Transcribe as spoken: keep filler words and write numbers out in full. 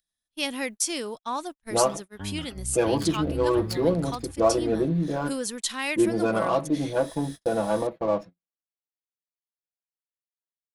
He had heard, too, all the persons Ja, of repute in the der city russischen talking of a woman Revolution called musste Wladimir Fatima, Lindenberg who was retired from wegen the seiner world. adligen Herkunft seine Heimat verlassen.